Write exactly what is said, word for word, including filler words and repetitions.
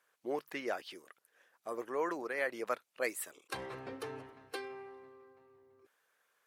மூர்த்தி ஆகியோர். அவர்களோடு உரையாடியவர் ரைசல்.